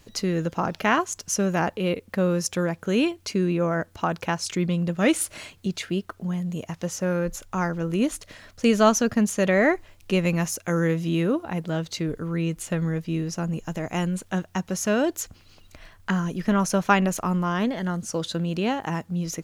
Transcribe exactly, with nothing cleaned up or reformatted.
to the podcast so that it goes directly to your podcast streaming device each week when the episodes are released. Please also consider giving us a review. I'd love to read some reviews on the other ends of episodes. Uh, you can also find us online and on social media at Music